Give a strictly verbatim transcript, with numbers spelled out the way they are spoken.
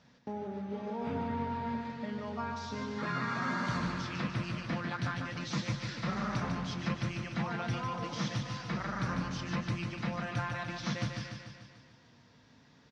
lo hacen mal. Si lo pillo por la calle dice, si lo pillo por la disco dice, si lo pillo por el área dice.